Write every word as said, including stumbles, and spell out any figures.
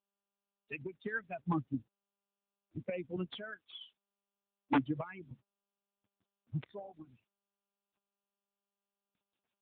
Take good care of that monkey. Be faithful in church. Read your Bible. Be sober.